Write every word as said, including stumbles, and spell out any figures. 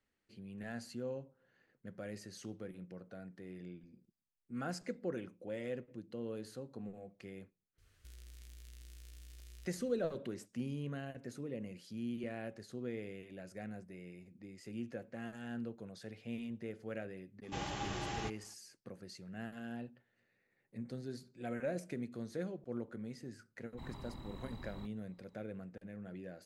gimnasio me parece súper importante, el- más que por el cuerpo y todo eso, como que te sube la autoestima, te sube la energía, te sube las ganas de, de seguir tratando, conocer gente fuera de, de los- del estrés profesional. Entonces, la verdad es que mi consejo, por lo que me dices, creo que estás por buen camino en tratar de mantener una vida